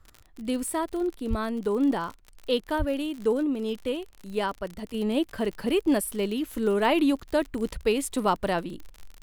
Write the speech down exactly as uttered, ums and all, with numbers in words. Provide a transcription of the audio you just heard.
दिवसातून किमान दोनदा, एका वेळी दोन मिनिटे या पद्धतीने खरखरीत नसलेली फ्लोराईडयुक्त टूथपेस्ट वापरावी.